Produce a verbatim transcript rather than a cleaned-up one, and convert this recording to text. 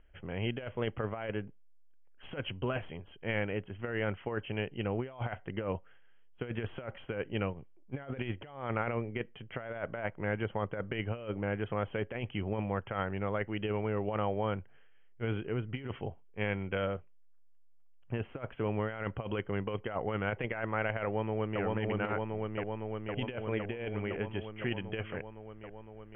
man. He definitely provided such blessings, and it's very unfortunate. You know, we all have to go, so it just sucks that, you know, now that he's gone, I don't get to try that back, man. I just want that big hug, man. I just want to say thank you one more time, you know, like we did when we were one-on-one. It was it was beautiful, and uh, it sucks when we're out in public and we both got women. I think I might have had a woman with me, a woman with me, a woman with me, a woman with me. He definitely did, and we it just treated different.